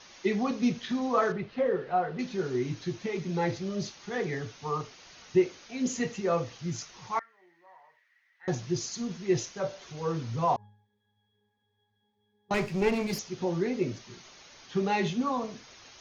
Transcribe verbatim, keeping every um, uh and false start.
it would be too arbitrary, arbitrary to take Majnun's prayer for the intensity of his carnal love as the Sufi step toward God, like many mystical readings do. To Majnun,